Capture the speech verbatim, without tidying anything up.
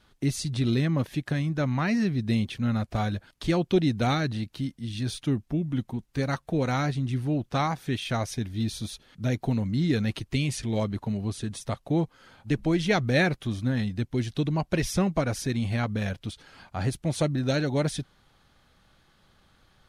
esse dilema fica ainda mais evidente, não é, Natália? Que autoridade, que gestor público terá coragem de voltar a fechar serviços da economia, né, que tem esse lobby, como você destacou, depois de abertos, né, e depois de toda uma pressão para serem reabertos? A responsabilidade agora se